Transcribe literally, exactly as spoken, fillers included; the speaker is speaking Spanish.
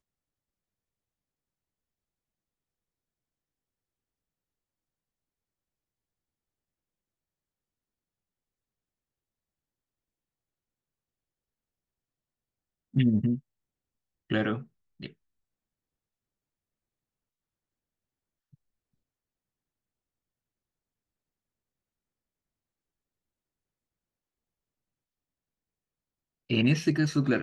Ujú, claro. Bien. En ese caso, claro.